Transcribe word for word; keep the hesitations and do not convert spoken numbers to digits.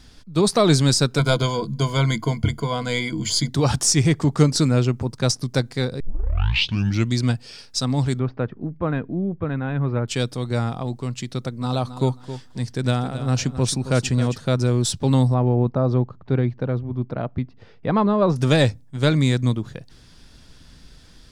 Dostali sme sa teda do, do veľmi komplikovanej už situácie ku koncu nášho podcastu, tak myslím, že by sme sa mohli dostať úplne, úplne na jeho začiatok a, a ukončiť to tak naľahko. Nech teda naši poslucháči neodchádzajú s plnou hlavou otázok, ktoré ich teraz budú trápiť. Ja mám na vás dve, veľmi jednoduché.